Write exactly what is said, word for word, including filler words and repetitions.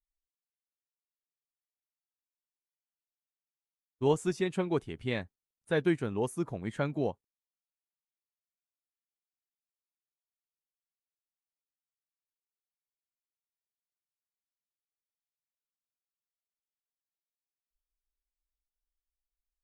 螺丝先穿过铁片，再对准螺丝孔位穿过。